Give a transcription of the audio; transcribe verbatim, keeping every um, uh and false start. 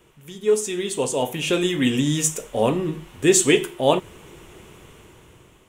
Video series was officially released on this week on